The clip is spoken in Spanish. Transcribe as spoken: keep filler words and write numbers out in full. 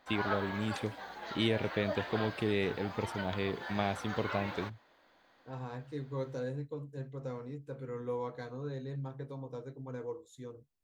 decirlo al inicio, y de repente es como que el personaje más importante. Ajá, es que como tal es el, con- el protagonista, pero lo bacano de él es más que todo mostrarte como la evolución.